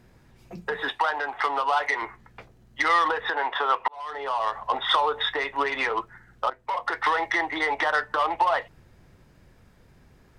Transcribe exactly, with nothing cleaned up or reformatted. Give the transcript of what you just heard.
This is Brendan from the Lagan. You're listening to the Blarney Hour on Solid State Radio. Now, buck a drink, Indy, and get her done, boy.